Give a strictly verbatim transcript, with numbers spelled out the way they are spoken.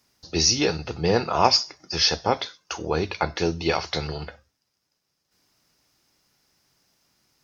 Busy and the men ask the shepherd to wait until the afternoon.